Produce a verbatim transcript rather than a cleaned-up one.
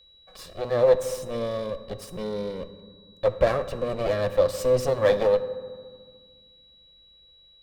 You know, it's the it's the about to be the N F L season, regular